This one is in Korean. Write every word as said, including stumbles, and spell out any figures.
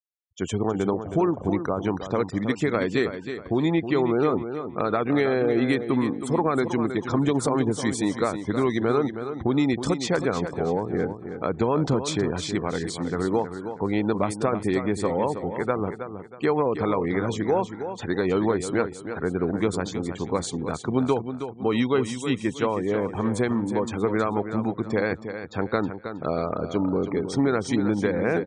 저 죄송한데 너 콜 보니까 좀 부탁을 드리 이렇게 가야지 본인이 깨우면은 아, 나중에 이게 좀 서로 간에 좀 감정 싸움이 될 수 있으니까 되도록이면은 본인이 터치하지 않고 예, 아, don't touch 하시기 바라겠습니다. 그리고 거기 있는 마스터한테 얘기해서 뭐 깨달라 깨워달라고 얘기를 하시고 자리가 여유가 있으면 다른 데로 옮겨서 하시는 게 좋을 것 같습니다. 그분도 뭐 이유가 있을 수 있겠죠. 예, 밤샘 뭐 작업이나 뭐 공부 끝에 잠깐 아, 좀 뭐 이렇게 숙면할 수 있는데